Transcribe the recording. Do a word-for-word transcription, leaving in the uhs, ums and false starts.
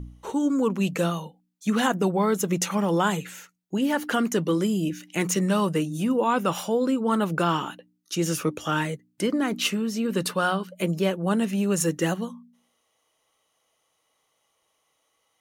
whom would we go? You have the words of eternal life. We have come to believe and to know that you are the Holy One of God. Jesus replied, Didn't I choose you, the twelve, and yet one of you is a devil?